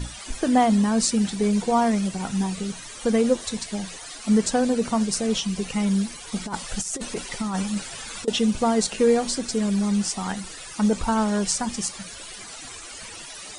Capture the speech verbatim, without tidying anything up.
The men now seemed to be inquiring about Maggie, for they looked at her, and the tone of the conversation became of that pacific kind which implies curiosity on one side and the power of satisfaction.